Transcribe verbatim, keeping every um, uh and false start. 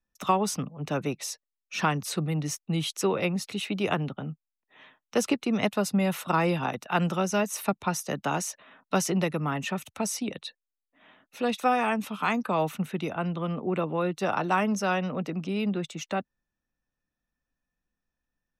draußen unterwegs, scheint zumindest nicht so ängstlich wie die anderen. Das gibt ihm etwas mehr Freiheit. Andererseits verpasst er das, was in der Gemeinschaft passiert. Vielleicht war er einfach einkaufen für die anderen oder wollte allein sein und im Gehen durch die Stadt